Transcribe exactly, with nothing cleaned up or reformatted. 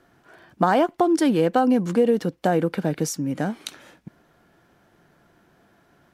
마약 범죄 예방에 무게를 뒀다 이렇게 밝혔습니다.